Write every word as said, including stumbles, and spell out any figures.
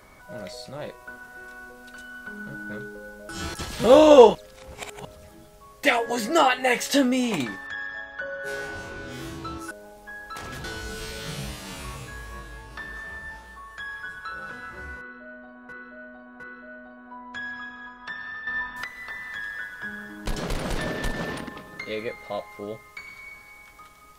I want to snipe. Okay. Oh! That was not next to me! Yeah, get popped, fool.